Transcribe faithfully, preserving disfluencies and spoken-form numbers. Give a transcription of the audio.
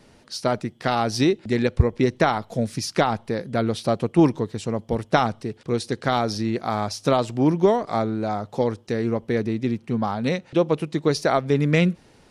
stati casi delle proprietà confiscate dallo Stato turco che sono portate per questi casi a Strasburgo, alla Corte europea dei diritti umani. Dopo tutti questi avvenimenti